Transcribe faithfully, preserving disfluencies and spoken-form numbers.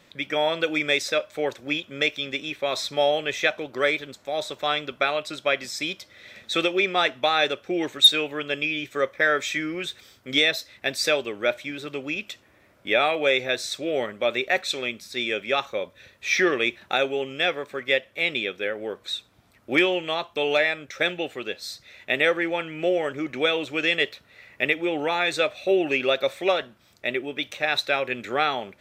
Be gone, that we may set forth wheat, making the ephah small, and a shekel great, and falsifying the balances by deceit, so that we might buy the poor for silver, and the needy for a pair of shoes, yes, and sell the refuse of the wheat? Yahweh has sworn by the excellency of Jacob, surely I will never forget any of their works. Will not the land tremble for this, and every one mourn who dwells within it? And it will rise up wholly like a flood, and it will be cast out and drowned.